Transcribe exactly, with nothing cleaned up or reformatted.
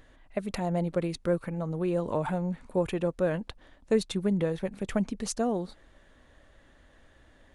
Every time anybody's broken on the wheel or hung, quartered or burnt, those two windows went for twenty pistoles.